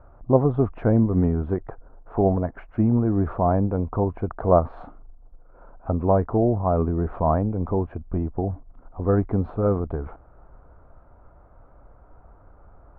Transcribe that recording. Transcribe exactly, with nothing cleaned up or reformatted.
Lovers of chamber music form an extremely refined and cultured class, and like all highly refined and cultured people, are very conservative.